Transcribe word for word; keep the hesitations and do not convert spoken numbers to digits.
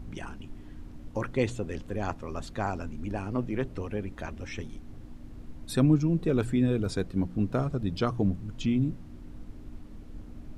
Biani. Orchestra del Teatro alla Scala di Milano, direttore Riccardo Chailly. Siamo giunti alla fine della settima puntata di Giacomo Puccini